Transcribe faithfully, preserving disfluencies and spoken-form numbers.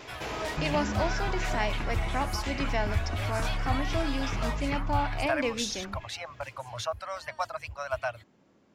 It was also the site where crops were developed for commercial use in Singapore and the region. Como siempre, con vosotros de cuatro a cinco de la tarde.